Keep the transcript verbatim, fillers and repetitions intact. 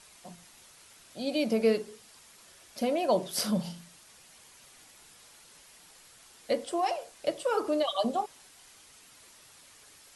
일이 되게 재미가 없어. 애초에? 애초에 그냥 안정,